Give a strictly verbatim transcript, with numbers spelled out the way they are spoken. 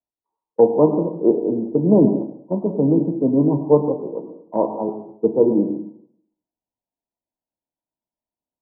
¿O cuántos eh, segmentos? ¿Cuántos segmentos tenemos por categoría? O al de servicio.